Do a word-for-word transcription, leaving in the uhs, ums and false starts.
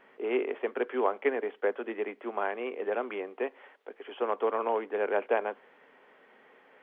e sempre più anche nel rispetto dei diritti umani e dell'ambiente, perché ci sono attorno a noi delle realtà